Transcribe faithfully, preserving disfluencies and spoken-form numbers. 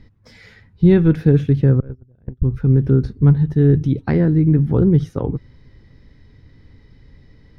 Hier wird fälschlicherweise der Eindruck vermittelt, man hätte die eierlegende Wollmilchsau gefunden.